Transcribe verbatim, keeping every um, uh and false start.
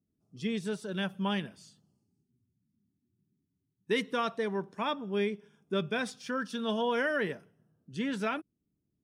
Jesus an F minus. They thought they were probably the best church in the whole area. Jesus, I'm